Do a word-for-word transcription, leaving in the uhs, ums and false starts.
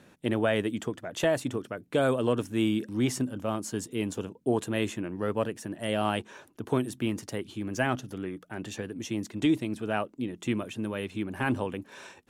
in a way that you talked about chess, you talked about Go, a lot of the recent advances in sort of automation and robotics and A I, the point has been to take humans out of the loop and to show that machines can do things without, you know, too much in the way of human handholding.